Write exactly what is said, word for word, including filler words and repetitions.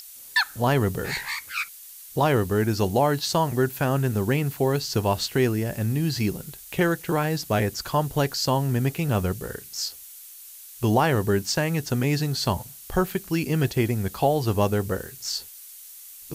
Lyrebird. Lyrebird is a large songbird found in the rainforests of Australia and New Zealand, characterized by its complex song mimicking other birds. The lyrebird sang its amazing song, perfectly imitating the calls of other birds.